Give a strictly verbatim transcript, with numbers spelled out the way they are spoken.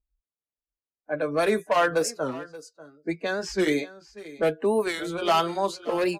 at a very far distance, we can see the two waves will almost cover